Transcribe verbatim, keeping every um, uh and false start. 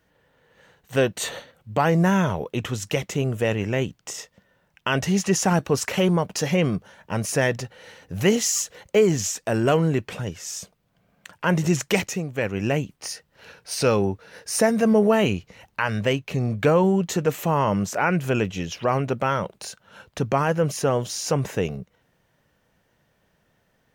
that by now it was getting very late, and his disciples came up to him and said, "This is a lonely place, and it is getting very late. So send them away, and they can go to the farms and villages round about to buy themselves something